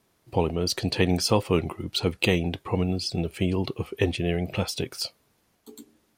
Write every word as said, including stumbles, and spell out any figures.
Polymers containing sulfone groups have gained prominence in the field of engineering plastics.